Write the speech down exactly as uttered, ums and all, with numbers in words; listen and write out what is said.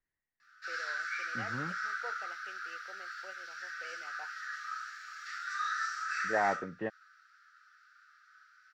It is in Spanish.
pero en general uh-huh. es muy poca la gente que come después de las dos pe eme acá. Ya, te entiendo.